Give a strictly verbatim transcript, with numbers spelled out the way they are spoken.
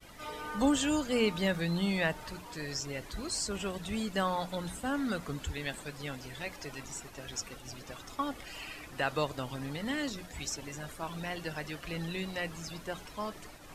Bonjour et bienvenue à toutes et à tous. Aujourd'hui dans On Femme, comme tous les mercredis en direct de dix-sept heures jusqu'à dix-huit heures trente, d'abord dans Remue Ménage, et puis c'est les informels de Radio Pleine Lune à dix-huit heures trente